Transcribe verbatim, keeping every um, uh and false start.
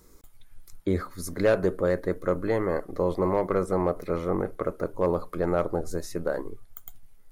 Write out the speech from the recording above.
Их взгляды по этой проблеме должным образом отражены в протоколах пленарных заседаний.